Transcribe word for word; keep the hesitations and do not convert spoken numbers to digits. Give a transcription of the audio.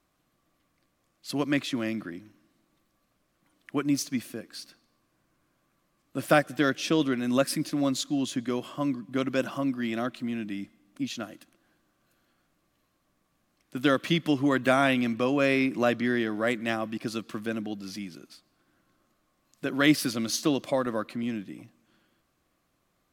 So what makes you angry? What needs to be fixed? The fact that there are children in Lexington One schools who go hungry, go to bed hungry in our community each night. That there are people who are dying in Boe, Liberia right now because of preventable diseases. That racism is still a part of our community.